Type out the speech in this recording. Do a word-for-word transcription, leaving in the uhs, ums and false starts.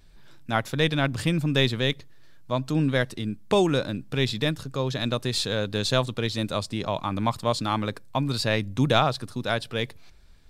Naar het verleden, naar het begin van deze week. Want toen werd in Polen een president gekozen. En dat is uh, dezelfde president als die al aan de macht was. Namelijk Andrzej Duda, als ik het goed uitspreek.